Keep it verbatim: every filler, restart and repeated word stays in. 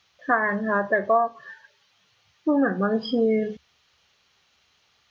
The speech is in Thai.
ทานค่ะ แต่ก็ คือเหมือนบางที